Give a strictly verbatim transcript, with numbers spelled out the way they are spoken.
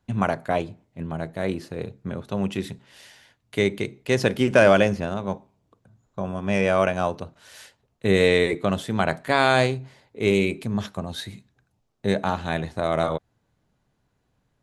En Maracay, en Maracay se, me gustó muchísimo. Que, que, que es cerquita de Valencia, ¿no? Co- Como, media hora en auto. Eh, conocí Maracay, eh, ¿qué más conocí? Eh, ajá, el estado de Aragua.